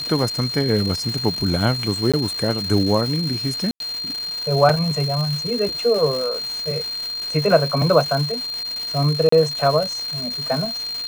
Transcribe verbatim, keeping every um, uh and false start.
Bastante, bastante popular. Los voy a buscar. The Warning, ¿dijiste? The Warning se llaman. Sí, de hecho, se, sí te la recomiendo bastante. Son tres chavas mexicanas